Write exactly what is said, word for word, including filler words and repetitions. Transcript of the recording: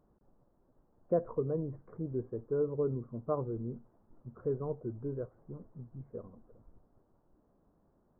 Quatre manuscrits de cette œuvre nous sont parvenus, qui présentent deux versions différentes.